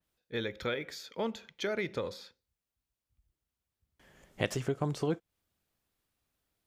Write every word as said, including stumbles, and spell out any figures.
Elektra X und Jarritos. Herzlich willkommen zurück.